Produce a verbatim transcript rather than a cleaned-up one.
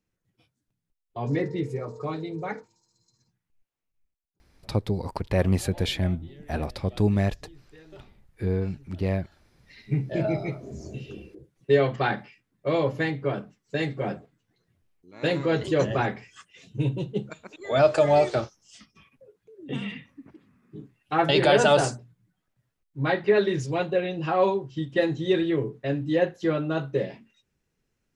Or maybe if you call him back. Akkor természetesen eladható, mert ö, ugye... You're back. Oh, thank God. Thank God. Thank God you're back. Welcome, welcome. Hey guys, how's... Michael is wondering how he can hear you, and yet you're not there.